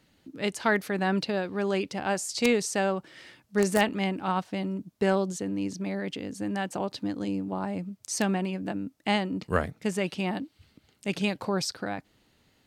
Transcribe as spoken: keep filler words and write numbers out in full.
it's hard for them to relate to us too. So resentment often builds in these marriages, and that's ultimately why so many of them end. Right. Because they can't, they can't course correct.